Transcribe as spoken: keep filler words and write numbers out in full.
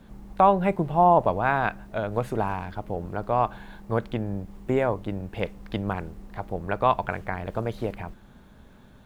ต้องให้คุณพ่อแบบว่าเอ่องดสุราครับผมแล้วก็งดกินเปรี้ยวกินเผ็ดกินมันครับผมแล้วก็ออกกำลังกายแล้วก็ไม่เครียดครับ